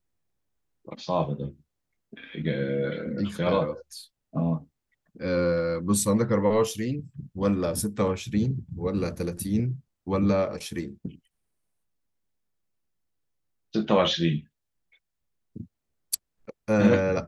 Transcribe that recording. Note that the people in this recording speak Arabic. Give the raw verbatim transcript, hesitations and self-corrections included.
لا، صعب ده. إجا- اديك اختيارات. اختيارات. اه. آه بص، عندك أربعة وعشرين ولا ستة وعشرين ولا تلاتين ولا عشرين؟ ستة وعشرين. آه لا،